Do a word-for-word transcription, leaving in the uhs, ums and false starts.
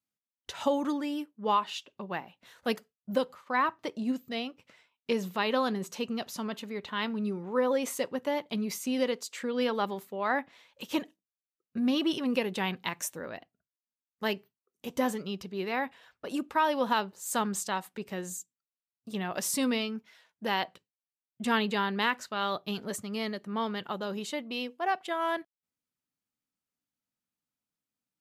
totally washed away. Like the crap that you think is vital and is taking up so much of your time, when you really sit with it and you see that it's truly a level four, it can maybe even get a giant X through it. Like it doesn't need to be there, but you probably will have some stuff because, you know, assuming that Johnny John Maxwell ain't listening in at the moment, although he should be. What up, John?